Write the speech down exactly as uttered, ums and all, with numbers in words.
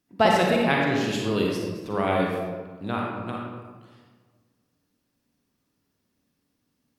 But Plus, I think actors just really thrive, not, not,